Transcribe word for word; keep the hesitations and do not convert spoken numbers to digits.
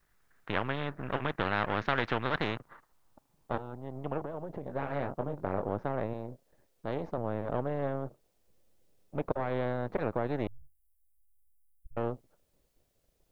Thì ông ấy ông ấy tưởng là ủa sao lại trùng nữa thì ờ, nhưng, nhưng mà lúc đấy ông ấy chưa nhận ra ấy à, ông ấy bảo là ủa sao lại đấy, xong rồi ông ấy mới coi ờ, chắc là coi cái gì. Ừ,